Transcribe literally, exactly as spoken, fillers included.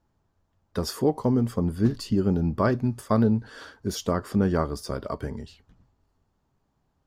Das Vorkommen von Wildtieren in beiden Pfannen ist stark von der Jahreszeit abhängig.